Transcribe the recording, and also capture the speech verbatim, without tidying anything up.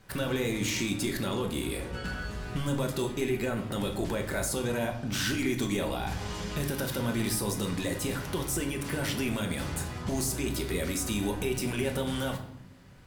Вдохновляющие технологии на борту элегантного купе-кроссовера Geely Tugela. Этот автомобиль создан для тех, кто ценит каждый момент. Успейте приобрести его этим летом на